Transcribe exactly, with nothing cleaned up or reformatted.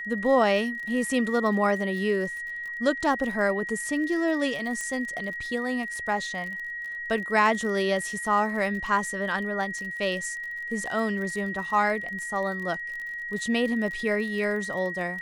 The boy, he seemed little more than a youth, looked up at her with a singularly innocent and appealing expression, but gradually, as he saw her impassive and unrelenting face, his own resumed a hard and sullen look, which made him appear years older.